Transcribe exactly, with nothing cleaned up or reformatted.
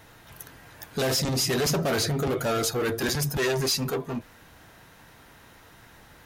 Las iniciales aparecen colocadas sobre tres estrellas de cinco puntas.